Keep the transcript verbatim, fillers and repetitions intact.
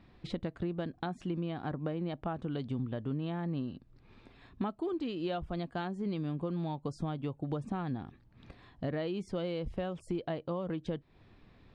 takriban asilimia arobaini ya pato la jumla duniani. Makundi ya wafanyakazi ni miongoni mwa wakosoaji wakubwa sana. Rais wa A F L C I O Richard